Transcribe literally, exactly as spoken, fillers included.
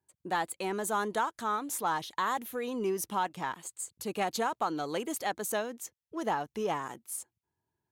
That's amazon.com slash ad-free news podcasts to catch up on the latest episodes without the ads.